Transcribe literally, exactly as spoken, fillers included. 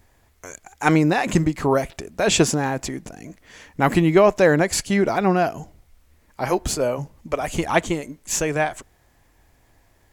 I mean, that can be corrected. That's just an attitude thing. Now, can you go out there and execute? I don't know. I hope so, but I can't. I can't say that. For